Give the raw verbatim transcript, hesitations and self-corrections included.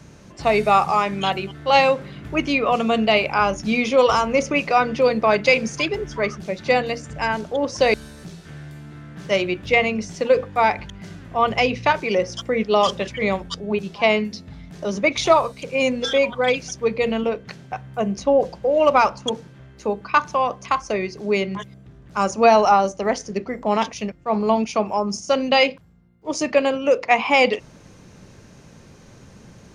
October. I'm Maddie Flail with you on a Monday as usual, and this week I'm joined by James Stevens, Racing Post journalist, and also David Jennings to look back on a fabulous Prix de l'Arc de Triomphe weekend. There was a big shock in the big race. We're going to look and talk all about Tor- Torquato Tasso's win, as well as the rest of the Group one action from Longchamp on Sunday. Also going to look ahead